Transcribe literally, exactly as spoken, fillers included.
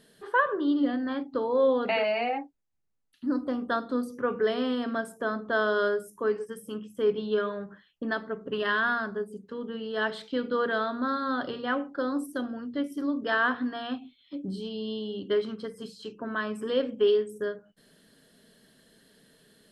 família, né, toda. É. Não tem tantos problemas, tantas coisas assim que seriam inapropriadas e tudo, e acho que o dorama, ele alcança muito esse lugar, né, de da gente assistir com mais leveza.